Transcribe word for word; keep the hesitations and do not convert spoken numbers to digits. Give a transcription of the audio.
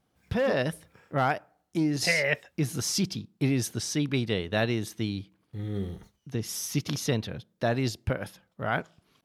Perth, right, is Perth. is the city. It is the C B D. That is the mm. the city centre. That is Perth, right?